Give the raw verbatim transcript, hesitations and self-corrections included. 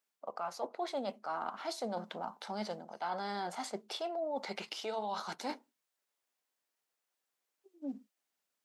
그러니까 서폿이니까 할 수 있는 것도 막 정해져 있는 거야. 나는 사실 티모 되게 귀여워하거든? 음.